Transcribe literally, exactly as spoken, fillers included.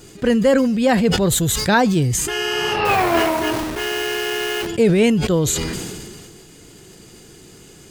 emprender un viaje por sus calles, eventos,